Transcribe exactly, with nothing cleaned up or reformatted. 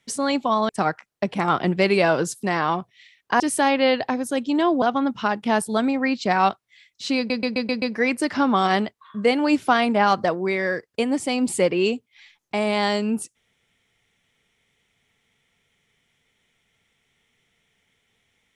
personally follow TikTok account and videos now. I decided, I was like, you know, love on the podcast. Let me reach out. She agreed to come on. Then we find out that we're in the same city and